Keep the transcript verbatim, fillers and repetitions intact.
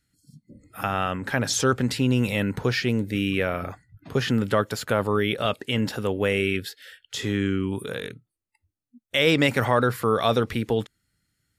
um, kind of serpentining and pushing the uh, pushing the Dark Discovery up into the waves to uh, a make it harder for other people